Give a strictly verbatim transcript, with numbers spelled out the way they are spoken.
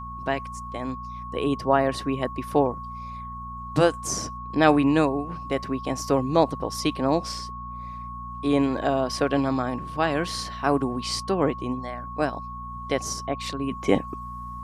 compact than the eight wires we had before. But now we know that we can store multiple signals in a certain amount of wires. How do we store it in there? Well, that's actually the